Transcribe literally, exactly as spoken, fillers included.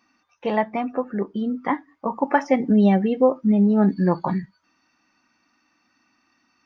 ke la tempo fluinta okupas en mia vivo neniun lokon.